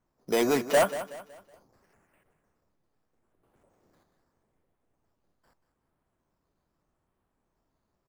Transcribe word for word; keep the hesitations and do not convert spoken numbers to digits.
네 글자?